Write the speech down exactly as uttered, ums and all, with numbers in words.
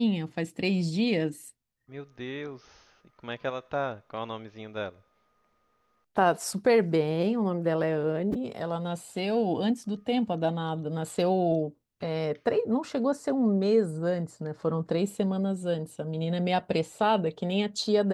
Sim, faz três dias. Meu Deus. E como é que ela tá? Qual é o nomezinho dela? Tá super bem, o nome dela é Anne. Ela nasceu antes do tempo, a danada. Nasceu. É, três, não chegou a ser um mês antes, né? Foram três semanas antes. A menina é meio apressada, que nem a tia